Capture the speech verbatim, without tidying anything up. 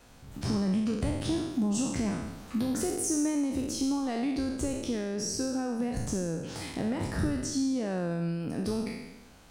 pour la ludothèque. Bonjour Claire. Donc cette semaine, effectivement, la ludothèque sera ouverte mercredi, euh, donc